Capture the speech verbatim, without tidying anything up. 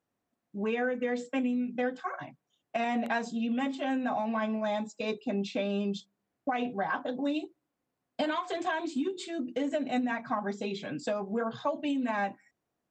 where they're spending their time. And as you mentioned, the online landscape can change quite rapidly. And oftentimes YouTube isn't in that conversation. So we're hoping that